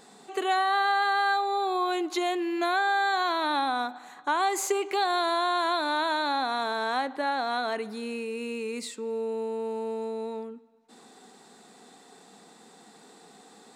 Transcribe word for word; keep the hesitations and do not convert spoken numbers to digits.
जन्ना आशिका तार